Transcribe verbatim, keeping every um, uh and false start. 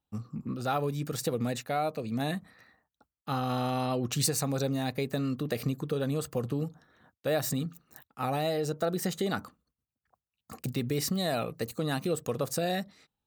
závodí prostě od malička, to víme, a učí se samozřejmě nějaký ten, tu techniku toho daného sportu, to je jasný, ale zeptal bych se ještě jinak. Kdybys měl teďko nějakého sportovce,